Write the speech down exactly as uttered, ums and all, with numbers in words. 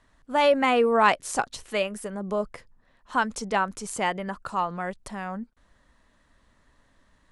"They may write such things in a book," Humpty Dumpty said in a calmer tone.